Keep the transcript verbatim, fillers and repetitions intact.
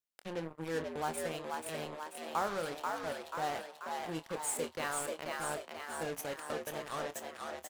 kind of weird blessing in our relationship that we could sit down and have those like open and honest